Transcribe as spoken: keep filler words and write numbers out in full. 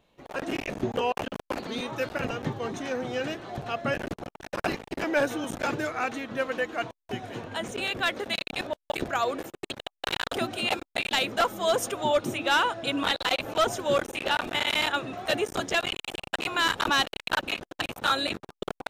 जी नौजवान वीर ते भैणां भी पहुंचिया हुई ने आप महसूस करते हो अज इन्ने वड्डे इकट्ठ देख के असीं ये इकट्ठ देख के बहुत ही प्राउड क्योंकि ये मेरी लाइफ का फर्स्ट वोट सीगा इन माई लाइफ फर्स्ट वोट सीगा मैं कभी सोचा भी नहीं कि मैं अमेरिका के पाकिस्तान लिए